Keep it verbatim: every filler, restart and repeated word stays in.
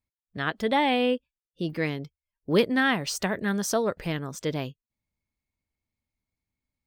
Not today, he grinned. Whit and I are starting on the solar panels today.